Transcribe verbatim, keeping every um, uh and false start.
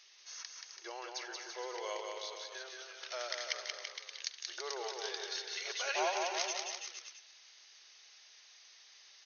Going through photo albums of him, uh, the good old days. See you, buddy.